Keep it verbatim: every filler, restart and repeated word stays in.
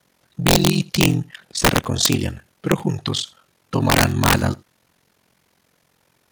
Billy y Tim se reconcilian, pero juntos tomarán malas